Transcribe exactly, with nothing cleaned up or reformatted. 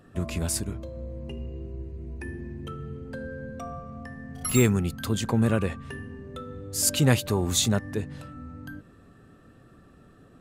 る気がする。ゲームに閉じ込められ、好きな人を失って、